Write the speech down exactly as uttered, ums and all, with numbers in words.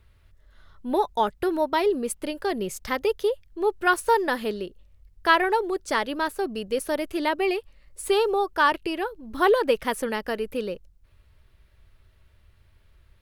ମୋ ଅଟୋମୋବାଇଲ୍ ମିସ୍ତ୍ରୀଙ୍କ ନିଷ୍ଠା ଦେଖି ମୁଁ ପ୍ରସନ୍ନ ହେଲି, କାରଣ ମୁଁ ଚାରି ମାସ ବିଦେଶରେ ଥିଲାବେଳେ ସେ ମୋ କାର୍‌ଟିର ଭଲ ଦେଖାଶୁଣା କରିଥିଲେ।